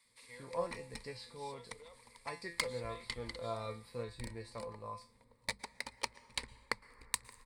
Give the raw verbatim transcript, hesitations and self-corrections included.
If you aren't in the Discord, I did put an announcement um, for those who missed out on the last